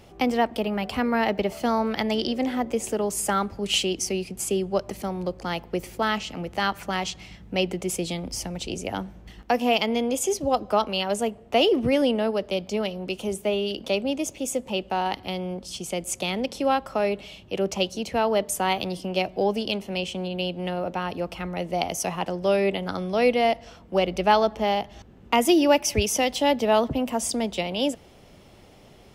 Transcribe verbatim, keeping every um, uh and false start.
Ended up getting my camera, a bit of film, and they even had this little sample sheet so you could see what the film looked like with flash and without flash. Made the decision so much easier. Okay, and then this is what got me. I was like, they really know what they're doing, because they gave me this piece of paper and she said, scan the Q R code. It'll take you to our website and you can get all the information you need to know about your camera there. So how to load and unload it, where to develop it. As a U X researcher developing customer journeys,